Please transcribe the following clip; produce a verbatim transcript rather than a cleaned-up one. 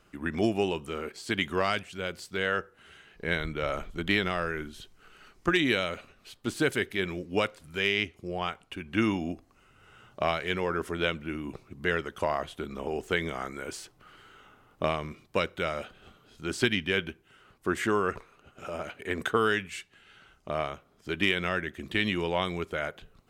removal of the city garage that's there, and uh, the D N R is pretty uh, specific in what they want to do uh, in order for them to bear the cost and the whole thing on this. Um, but uh, the city did, for sure, uh, encourage uh, the D N R to continue along with that